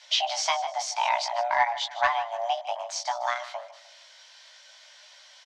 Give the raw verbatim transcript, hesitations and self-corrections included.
She descended the stairs and emerged, running and leaping and still laughing.